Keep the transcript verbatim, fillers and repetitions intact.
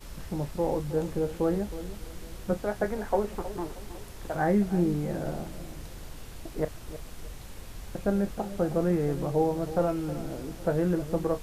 المشروع قدام كده شوية، بس محتاجين نحوش له فلوس. كان عايزني آه، يعني عشان نفتح صيدلية، يبقى هو مثلا يستغل الخبرة